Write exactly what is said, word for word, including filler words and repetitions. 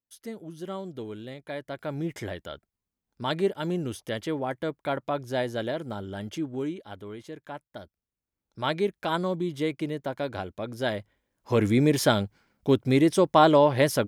नुस्तें उजरावन दवरलें काय ताका मीठ लायतात. मागीर आमी नुस्त्याचें वांटप काडपाक जाय जाल्यार नाल्लांची वळी आदोळेचेर काततात. मागीर कांनो बी जें कितें ताका घालपाक जाय, हरवी मिरसांग, कोथमिरेचो पालो हें सग